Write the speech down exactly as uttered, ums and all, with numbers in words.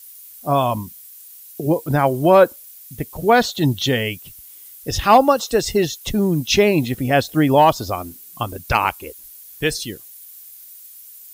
Um, wh- now, what the question, Jake, is how much does his tune change if he has three losses on, on the docket this year?